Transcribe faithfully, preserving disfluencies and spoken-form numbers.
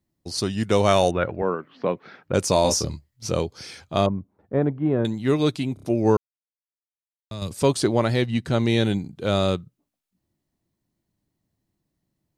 So you know how all that works. So that's awesome. So, um, and again, you're looking for uh, folks that want to have you come in and uh,